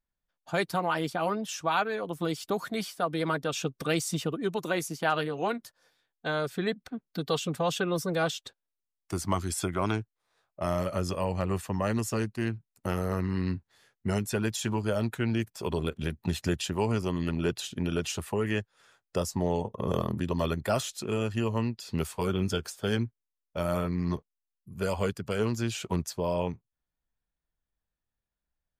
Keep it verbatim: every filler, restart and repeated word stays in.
Heute haben wir eigentlich auch einen Schwabe oder vielleicht doch nicht, aber jemand, der schon dreißig oder über dreißig Jahre hier wohnt. Äh, Philipp, du darfst schon vorstellen, unseren Gast. Das mache ich sehr gerne. Äh, also auch hallo von meiner Seite. Ähm, wir haben es ja letzte Woche angekündigt, oder le- nicht letzte Woche, sondern im Letz- in der letzten Folge, dass wir äh, wieder mal einen Gast äh, hier haben. Wir freuen uns extrem, ähm, wer heute bei uns ist, und zwar